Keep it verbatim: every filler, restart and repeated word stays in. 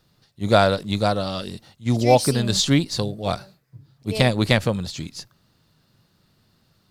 You got you got uh you street walking scene. in the street. So what? We yeah. can't we can't film in the streets.